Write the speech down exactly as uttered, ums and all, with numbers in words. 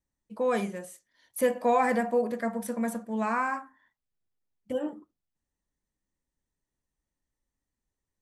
coisas. Você corre, daqui a pouco, daqui a pouco você começa a pular. Tem,